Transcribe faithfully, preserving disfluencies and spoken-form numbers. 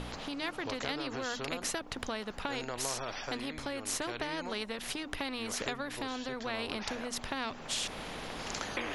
He never did any work except to play the pipes, and he played so badly that few pennies ever found their way into his pouch.